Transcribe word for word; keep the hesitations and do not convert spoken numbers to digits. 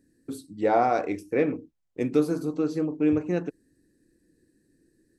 ya extremo. Entonces nosotros decíamos, pero imagínate,